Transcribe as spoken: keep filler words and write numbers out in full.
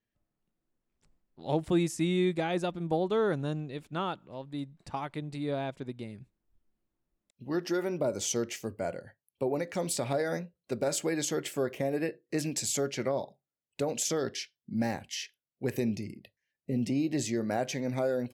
hopefully see you guys up in Boulder, and then if not, I'll be talking to you after the game. We're driven by the search for better. But when it comes to hiring, the best way to search for a candidate isn't to search at all. Don't search, match with Indeed. Indeed is your matching and hiring